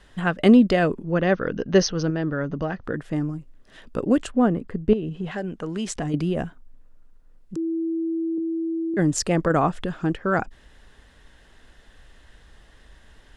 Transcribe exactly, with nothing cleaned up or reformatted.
have any doubt whatever that this was a member of the Blackbird family, but which one it could be he hadn't the least idea. And scampered off to hunt her up.